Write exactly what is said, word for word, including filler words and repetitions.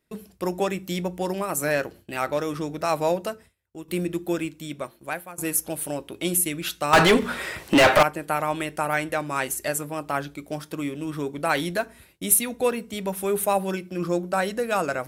pro Coritiba por um a zero, né? Agora é o jogo da volta. O time do Coritiba vai fazer esse confronto em seu estádio, né, para tentar aumentar ainda mais essa vantagem que construiu no jogo da ida. E se o Coritiba foi o favorito no jogo da ida, galera,